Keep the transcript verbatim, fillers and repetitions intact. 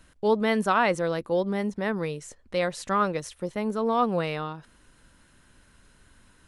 Old men's eyes are like old men's memories. They are strongest for things a long way off.